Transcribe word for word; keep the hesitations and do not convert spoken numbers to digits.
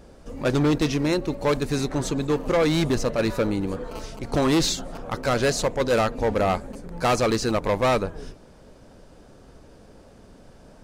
Mas, no meu entendimento, o Código de Defesa do Consumidor proíbe essa tarifa mínima. E, com isso, a CAGES só poderá cobrar, caso a lei sendo aprovada,